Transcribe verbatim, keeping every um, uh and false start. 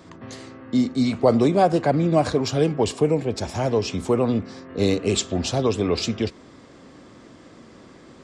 Y, y cuando iba de camino a Jerusalén, pues fueron rechazados y fueron eh, expulsados de los sitios